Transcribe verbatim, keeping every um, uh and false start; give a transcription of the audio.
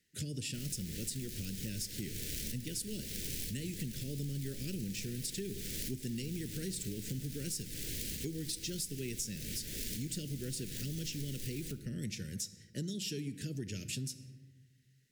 Call the shots on What's in Your Podcast queue. And guess what? Now you can call them on your auto insurance too, with the Name Your Price tool from Progressive. It works just the way it sounds. You tell Progressive how much you want to pay for car insurance, and they'll show you coverage options